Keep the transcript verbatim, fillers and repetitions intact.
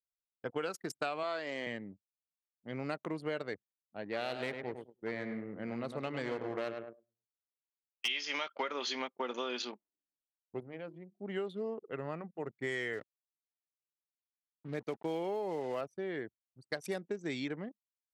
¿Te acuerdas que estaba en en una cruz verde, allá lejos, en en una zona medio rural? Sí, sí me acuerdo, sí me acuerdo de eso. Pues mira, es bien curioso, hermano, porque me tocó hace, pues, casi antes de irme.